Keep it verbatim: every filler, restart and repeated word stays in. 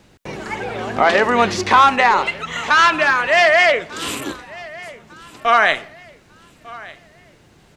All right, everyone, just calm down. Calm down. Hey, hey. All right.